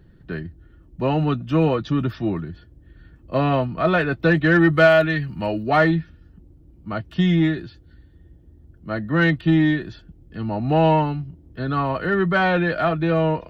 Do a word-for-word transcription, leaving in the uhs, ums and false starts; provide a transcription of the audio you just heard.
day. But I'm gonna enjoy it to the fullest. Um, I'd like to thank everybody, my wife, my kids, my grandkids, and my mom, and uh, everybody out there